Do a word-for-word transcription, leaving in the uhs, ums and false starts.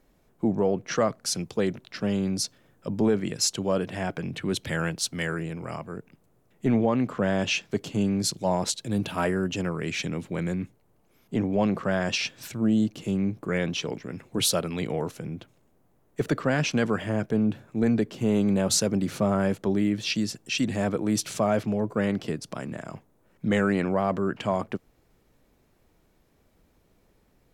who rolled trucks and played with trains, oblivious to what had happened to his parents, Mary and Robert. In one crash, the Kings lost an entire generation of women. In one crash, three King grandchildren were suddenly orphaned. If the crash never happened, Linda King, now seventy-five, believes she's, she'd have at least five more grandkids by now. Mary and Robert talked